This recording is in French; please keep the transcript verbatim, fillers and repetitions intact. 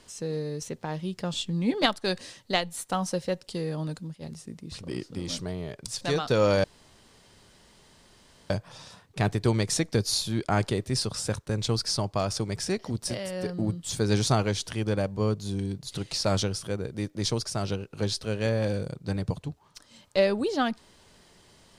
se séparer quand je suis venue. Mais en tout cas, la distance a fait qu'on a comme réalisé des choses. Des, des ouais. chemins difficiles. Euh, quand tu étais au Mexique, as-tu enquêté sur certaines choses qui sont passées au Mexique ou, euh, ou tu faisais juste enregistrer de là-bas du, du truc qui s'enregistrerait, de, des, des choses qui s'enregistreraient de n'importe où? Euh, oui, j'ai enquêté.